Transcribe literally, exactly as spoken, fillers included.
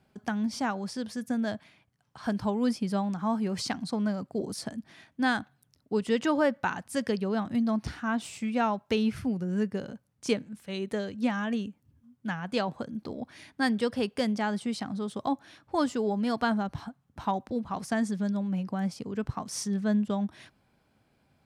当下我是不是真的很投入其中，然后有享受那个过程。那我觉得就会把这个有氧运动它需要背负的这个减肥的压力拿掉很多，那你就可以更加的去享受说，哦，或许我没有办法跑跑步跑三十分钟没关系，我就跑十分钟，